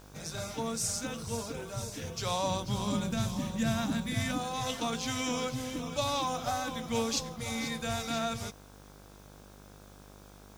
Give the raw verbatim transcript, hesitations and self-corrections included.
قصه خوردن جا موندن یعنی آقا جون با انگشت میدنم